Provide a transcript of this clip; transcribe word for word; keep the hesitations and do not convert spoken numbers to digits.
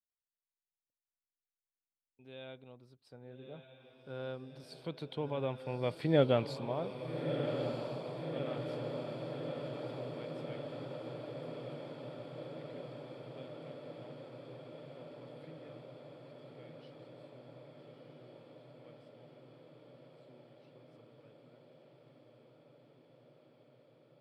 Der, genau, der siebzehn-Jährige. Ähm, das vierte Tor war dann von Rafinha ganz normal. Dann hat äh, so zwei Zweikampf von Ecke äh, reingehauen. Und auch Rafinha richtig geil geschossen, so. Und du meinst auch, so stolz damit reingegangen.